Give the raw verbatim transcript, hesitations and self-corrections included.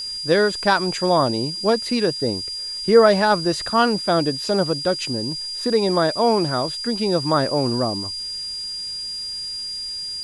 There's Captain Trelawney. What's he to think? Here I have this confounded son of a Dutchman sitting in my own house drinking of my own rum.